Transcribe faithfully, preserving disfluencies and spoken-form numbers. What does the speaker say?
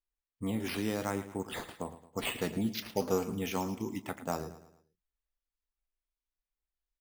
Niech żyje rajfurstwo, pośrednictwo do nierządu i tak dalej.